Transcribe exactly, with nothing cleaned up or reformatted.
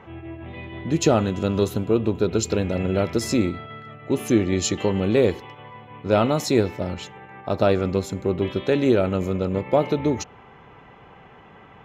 Dyqanit vendosin produkte të shtrenjta në lartësi, ku syri shikon më lehtë, dhe anasje thashtë, ata i vendosin produktet e lira në vende më pak të dukshme.